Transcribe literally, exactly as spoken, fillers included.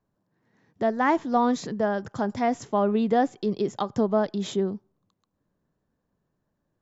the Life launched the contest for readers in its October issue